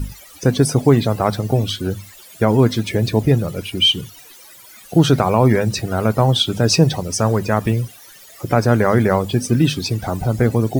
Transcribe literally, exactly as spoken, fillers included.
在这次会议上达成共识，要遏制全球变暖的趋势。故事打捞员请来了当时在现场的三位嘉宾，和大家聊一聊这次历史性谈判背后的故